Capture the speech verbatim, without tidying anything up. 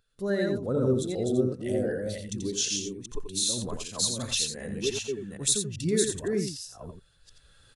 Play one of those old airs into which she put so much expression and which were so dear to us.